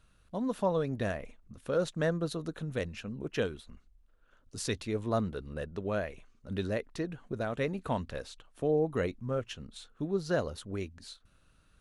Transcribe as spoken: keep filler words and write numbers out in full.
On the following day, the first members of the convention were chosen. The City of London led the way, and elected, without any contest, four great merchants, who were zealous Whigs.